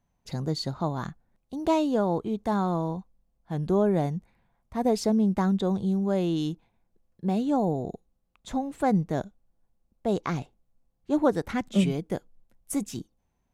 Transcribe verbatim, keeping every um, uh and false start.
城的时候啊，应该有遇到很多人，他的生命当中因为没有充分的被爱，又或者他觉得自己